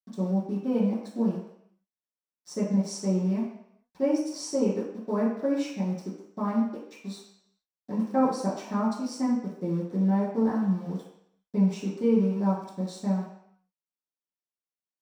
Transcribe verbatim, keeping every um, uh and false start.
仲will be here next week, said Miss Celia, pleased to see that the boy appreciated the fine pictures and felt such hearty sympathy with the noble animals whom she dearly loved herself.